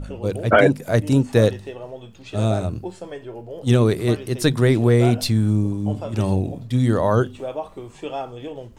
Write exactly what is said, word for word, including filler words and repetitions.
But I think I think that um, you know it, it's a great way to you know do your art